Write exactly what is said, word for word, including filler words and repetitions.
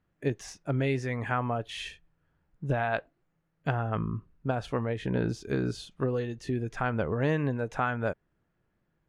it's amazing how much that um, mass formation is is related to the time that we're in and the time that